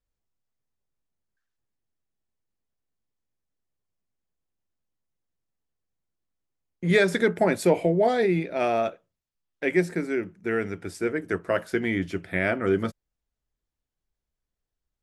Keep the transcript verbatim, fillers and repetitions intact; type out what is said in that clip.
Yeah, it's a good point. So Hawaii, uh, I guess because they're they're in the Pacific, their proximity to Japan, or they must